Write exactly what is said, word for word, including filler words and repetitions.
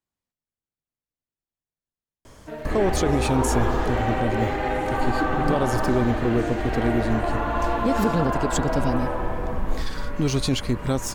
Około trzech miesięcy tak naprawdę. Takich dwa razy w tygodniu próbuję po półtorej godzinki. Jak wygląda takie przygotowanie? Dużo ciężkiej pracy.